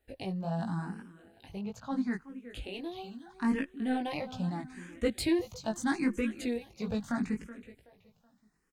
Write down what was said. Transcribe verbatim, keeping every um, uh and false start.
in the, uh, I think it's called your canine? I don't, no, not your canine. The tooth, that's not your big tooth, your big front tooth.